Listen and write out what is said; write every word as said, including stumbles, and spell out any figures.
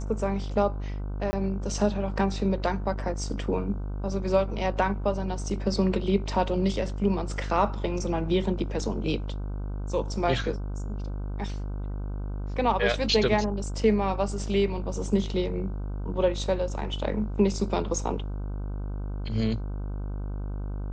kurz sagen, ich glaube, ähm, das hat halt auch ganz viel mit Dankbarkeit zu tun. Also wir sollten eher dankbar sein, dass die Person gelebt hat und nicht erst Blumen ans Grab bringen, sondern während die Person lebt. So zum Beispiel. Ja. Genau, aber ja, ich würde sehr gerne in das Thema, was ist Leben und was ist nicht Leben und wo da die Schwelle ist, einsteigen. Finde ich super interessant. Mhm.